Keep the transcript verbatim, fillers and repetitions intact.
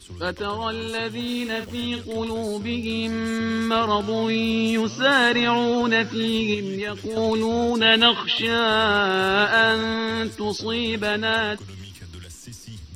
فترى الذين في قلوبهم مرض يسارعون فيهم يقولون نخشى أن تصيبنا